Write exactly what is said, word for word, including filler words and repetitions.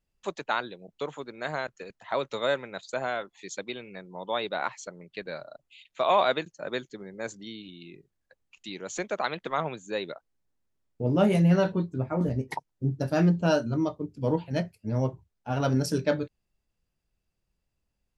تتعلم وبترفض انها ت- تحاول تغير من نفسها في سبيل ان الموضوع يبقى احسن من كده. فاه قابلت قابلت من الناس دي كتير. بس انت اتعاملت معاهم ازاي بقى؟ والله يعني انا كنت بحاول يعني، انت فاهم، انت لما كنت بروح هناك يعني هو اغلب الناس اللي كانت